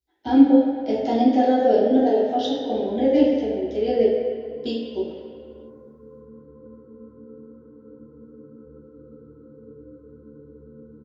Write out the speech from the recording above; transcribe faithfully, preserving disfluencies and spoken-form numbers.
Ambos están enterrados en una de las fosas comunes del cementerio de Pittsburgh.